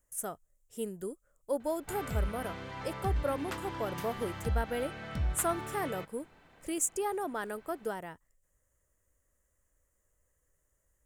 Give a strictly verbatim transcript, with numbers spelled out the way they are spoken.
ସ ହିନ୍ଦୁ ଓ ବୌଦ୍ଧ ଧର୍ମର ଏକ ପ୍ରମୁଖ ପର୍ବ ହୋଇଥିବା ବେଳେ ସଂଖ୍ୟାଲଘୁ ଖ୍ରୀଷ୍ଟିଆନମାନଙ୍କ ଦ୍ୱାରା